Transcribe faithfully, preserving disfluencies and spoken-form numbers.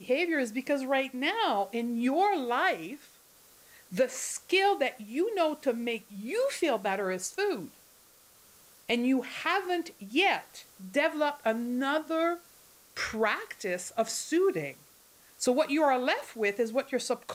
behavior is because right now in your life, the skill that you know to make you feel better is food. And you haven't yet developed another practice of soothing. So what you are left with is what your subconscious